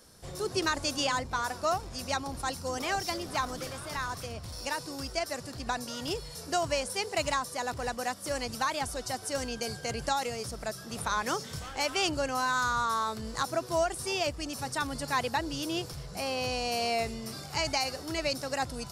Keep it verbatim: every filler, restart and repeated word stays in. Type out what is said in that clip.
Tutti i martedì al parco di Via Monfalcone organizziamo delle serate gratuite per tutti i bambini, dove sempre grazie alla collaborazione di varie associazioni del territorio e soprattutto di Fano eh, vengono a, a proporsi, e quindi facciamo giocare i bambini eh, ed è un evento gratuito.